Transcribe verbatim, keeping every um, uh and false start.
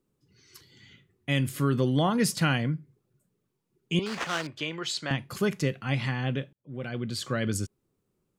And for the longest time, anytime Gamersmack clicked it, I had what I would describe as a